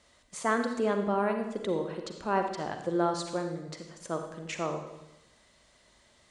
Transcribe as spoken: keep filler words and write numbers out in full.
The sound of the unbarring of the door had deprived her of the last remnant of her self-control.